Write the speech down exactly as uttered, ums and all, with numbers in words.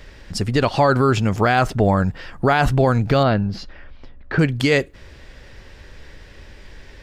So if you did a hard version of Wrathborn, Wrathborn guns could get